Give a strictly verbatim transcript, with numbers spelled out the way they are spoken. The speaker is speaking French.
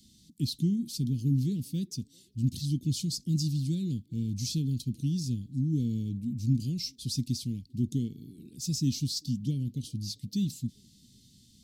Est-ce que ça doit relever en fait d'une prise de conscience individuelle euh, du chef d'entreprise ou euh, d'une branche sur ces questions-là? Donc euh, ça, c'est des choses qui doivent encore se discuter. Il faut